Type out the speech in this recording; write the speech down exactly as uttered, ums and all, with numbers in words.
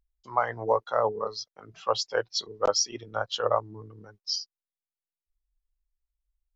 Mine worker was entrusted to oversee the natural monuments.